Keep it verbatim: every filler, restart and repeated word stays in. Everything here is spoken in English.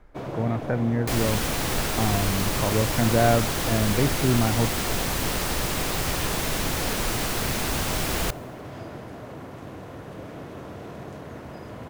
going on seven years ago, um, called Rosecrans Ave, and basically my whole